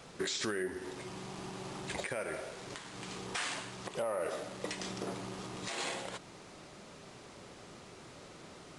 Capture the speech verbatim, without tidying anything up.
extreme cutting. All right.